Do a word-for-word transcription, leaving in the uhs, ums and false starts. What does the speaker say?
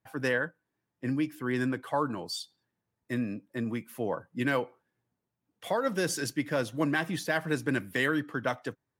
for there in week three, and then the Cardinals in, in week four. You know, part of this is because, one, Matthew Stafford has been a very productive